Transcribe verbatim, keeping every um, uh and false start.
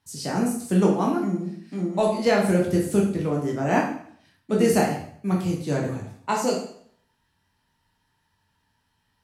tjänst för lån. Mm. Mm. Och jämför upp till fyrtio långivare. Och det är så här, man kan inte göra det själv. Alltså